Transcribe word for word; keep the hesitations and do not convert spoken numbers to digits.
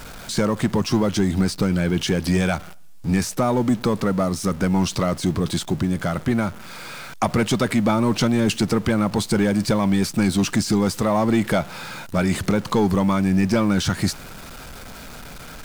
Musia roky počúvať, že ich mesto je najväčšia diera. Nestálo by to trebárs za demonštráciu proti skupine Karpina? A prečo takí Bánovčania ešte trpia na poste riaditeľa miestnej zušky Silvestra Lavríka? Var ich predkov v románe Nedeľné šachy...